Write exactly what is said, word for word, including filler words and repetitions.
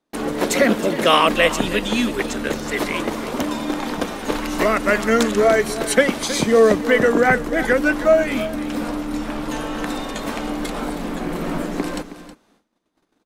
The Temple Guard let even you into the city. Flapper Noonblades teach you're a bigger rag picker than me!